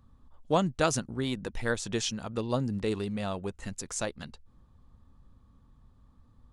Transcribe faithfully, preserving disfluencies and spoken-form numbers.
One doesn't read the Paris edition of the London Daily Mail with tense excitement.